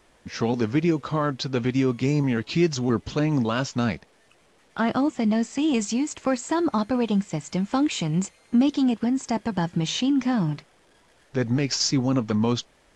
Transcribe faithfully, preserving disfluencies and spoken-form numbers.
Control the video card to the video game your kids were playing last night. I also know C is used for some operating system functions, making it one step above machine code. That makes C one of the most